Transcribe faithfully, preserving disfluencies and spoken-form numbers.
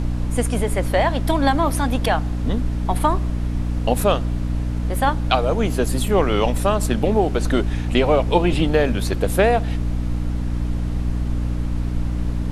C'est ce qu'ils essaient de faire, ils tendent la main aux syndicats. Mmh. Enfin Enfin C'est ça? Ah bah oui, ça c'est sûr, le enfin c'est le bon mot, parce que l'erreur originelle de cette affaire,